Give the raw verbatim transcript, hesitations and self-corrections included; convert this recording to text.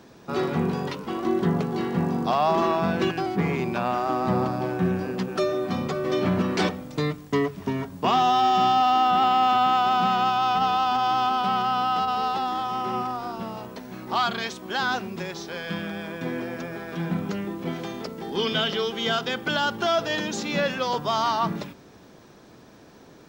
Al final va a resplandecer una lluvia de plata del cielo va